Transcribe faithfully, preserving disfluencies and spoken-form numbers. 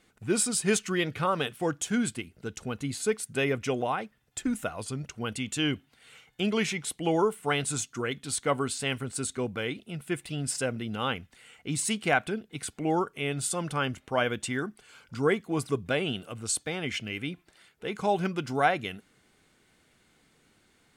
This is History and Comment for Tuesday, the twenty-sixth day of July, two thousand twenty-two. English explorer Francis Drake discovers San Francisco Bay in fifteen seventy-nine. A sea captain, explorer, and sometimes privateer, Drake was the bane of the Spanish Navy. They called him the Dragon.